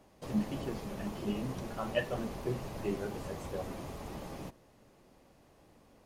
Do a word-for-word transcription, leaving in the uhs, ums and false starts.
Dem Griechischen entlehnt und kann etwa mit Briefträger besetzt werden.